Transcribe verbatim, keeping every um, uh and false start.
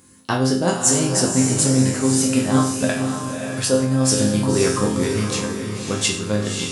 I was about saying something concerning the coast to get out there, or something else of an equally appropriate nature, when she prevented me.